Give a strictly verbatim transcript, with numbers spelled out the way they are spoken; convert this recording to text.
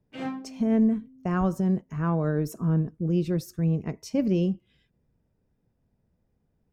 ten thousand hours on leisure screen activity